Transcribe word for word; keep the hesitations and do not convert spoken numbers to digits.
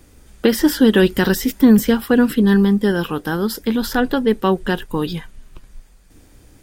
Pese a su heroica resistencia, fueron finalmente derrotados en los Saltos de Paucarcolla.